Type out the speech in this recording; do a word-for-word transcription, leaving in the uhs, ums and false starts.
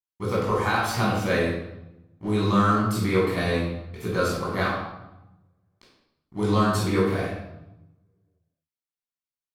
With a perhaps kind of fade, we learn to be okay if it doesn't work out. We learn to be okay.